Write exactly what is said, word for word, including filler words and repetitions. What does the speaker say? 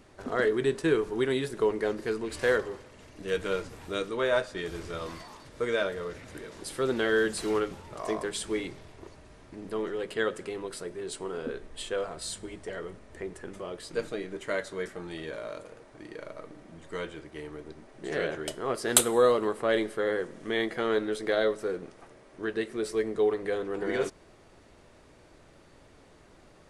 Alright, we did too, but we don't use the golden gun because it looks terrible. Yeah, it does. The, the way I see it is, um, look at that, I got away from three of them. It's for the nerds who want to oh. think they're sweet. Don't really care what the game looks like, they just want to show how sweet they are by paying ten bucks. Definitely detracts away from the, uh, the uh, grudge of the game, or the yeah. treasury. No, it's the end of the world and we're fighting for mankind. There's a guy with a ridiculous looking golden gun running around.